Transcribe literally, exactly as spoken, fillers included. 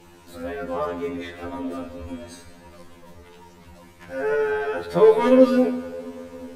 Tavuklarımızın